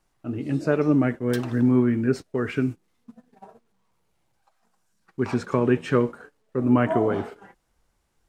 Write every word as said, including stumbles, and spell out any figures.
on the inside of the microwave, removing this portion, which is called a choke, from the microwave.